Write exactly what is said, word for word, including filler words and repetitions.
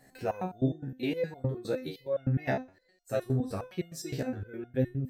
Klar, Ruben, Ehre und unser Ich wollen mehr. Seit Homo sapiens sich an Höhlenwänden